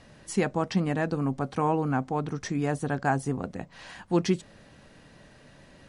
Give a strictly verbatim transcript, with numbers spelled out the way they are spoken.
Policija počinje redovnu patrolu na području jezera Gazivode. Vučić